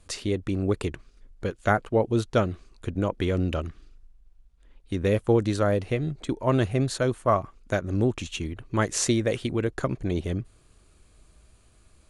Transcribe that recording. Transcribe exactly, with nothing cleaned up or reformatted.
he had been wicked, but that what was done could not be undone. He therefore desired him to honour him so far, that the multitude might see that he would accompany him